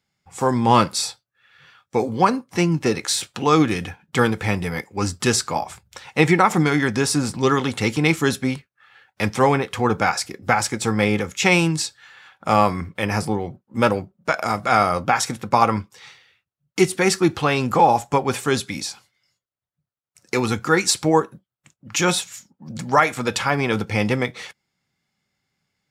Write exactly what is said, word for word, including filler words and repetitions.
for months. But one thing that exploded during the pandemic was disc golf. And if you're not familiar, this is literally taking a Frisbee and throwing it toward a basket. Baskets are made of chains um, and has a little metal ba- uh, uh, basket at the bottom. It's basically playing golf, but with Frisbees. It was a great sport, just right for the timing of the pandemic.